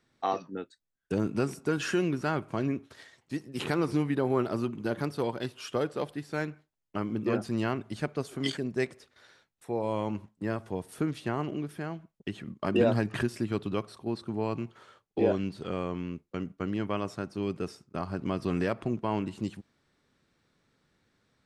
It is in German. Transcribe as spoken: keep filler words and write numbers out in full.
atmet. Das, das, das ist schön gesagt. Vor allen Dingen, die- ich kann das nur wiederholen. Also da kannst du auch echt stolz auf dich sein, äh, mit Ja, neunzehn Jahren. Ich habe das für mich entdeckt vor, ja, vor fünf Jahren ungefähr. Ich äh, bin ja, halt christlich-orthodox groß geworden. ja, Und ähm, bei, bei mir war das halt so, dass da halt mal so ein Lehrpunkt war und ich nicht